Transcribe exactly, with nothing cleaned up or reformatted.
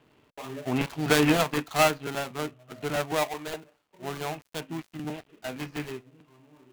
On y trouve d'ailleurs des traces de la, de la voie romaine reliant Château-Chinon à Vézelay.